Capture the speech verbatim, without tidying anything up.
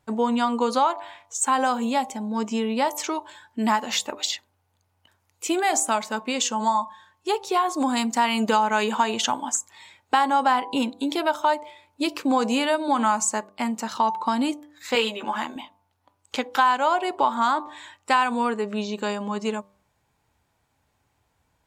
بنیانگذار صلاحیت مدیریت رو نداشته باشه. تیم استارتاپی شما یکی از مهمترین دارایی‌های شماست. بنابراین اینکه بخواید یک مدیر مناسب انتخاب کنید خیلی مهمه که قراره با هم در مورد ویژگی‌های مدیر